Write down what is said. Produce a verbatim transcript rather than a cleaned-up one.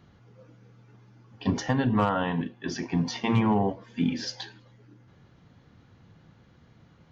Contented mind is a continual feast.